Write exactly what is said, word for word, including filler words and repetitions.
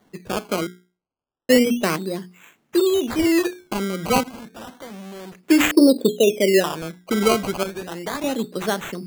in Italia. I G hanno già preparato moltissimo tutto italiano, quindi oggi vogliono andare a riposarsi un